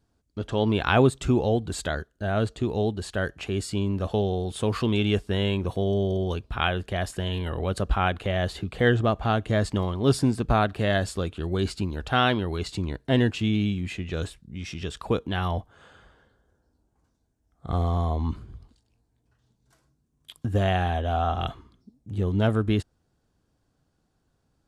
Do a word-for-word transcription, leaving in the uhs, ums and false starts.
that told me I was too old to start. I was too old to start chasing the whole social media thing, the whole like podcast thing, or what's a podcast? Who cares about podcasts? No one listens to podcasts. Like, you're wasting your time. You're wasting your energy. You should just, you should just quit now. Um, that, uh, you'll never be